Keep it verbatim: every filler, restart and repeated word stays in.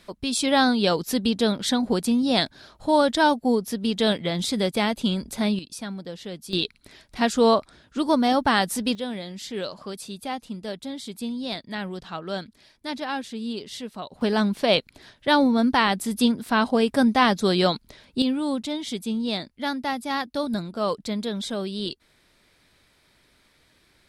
必须让有自闭症生活经验或照顾自闭症人士的家庭参与项目的设计。他说，如果没有把自闭症人士和其家庭的真实经验纳入讨论，那这二十亿是否会浪费？让我们把资金发挥更大作用，引入真实经验，让大家都能够真正受益。